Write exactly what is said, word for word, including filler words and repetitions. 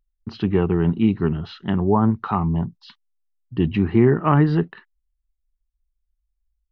together in eagerness, and one comments, "Did you hear, Isaac?"